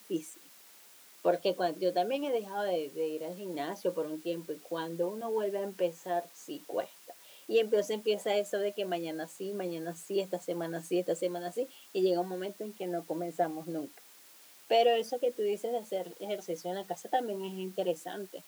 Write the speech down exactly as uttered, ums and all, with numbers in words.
difícil. Porque cuando, yo también he dejado de, de ir al gimnasio por un tiempo y cuando uno vuelve a empezar, sí cuesta. Y entonces empieza eso de que mañana sí, mañana sí, esta semana sí, esta semana sí. Y llega un momento en que no comenzamos nunca. Pero eso que tú dices de hacer ejercicio en la casa también es interesante.